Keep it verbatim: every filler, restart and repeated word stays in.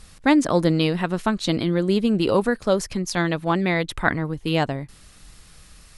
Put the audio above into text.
Friends old and new have a function in relieving the over-close concern of one marriage partner with the other.